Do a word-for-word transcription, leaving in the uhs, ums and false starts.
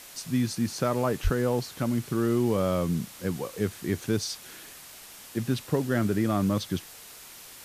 these these satellite trails coming through. Um, if if this if this program that Elon Musk is